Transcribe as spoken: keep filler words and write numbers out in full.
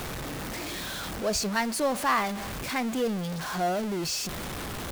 我喜欢做饭、看电影和旅行。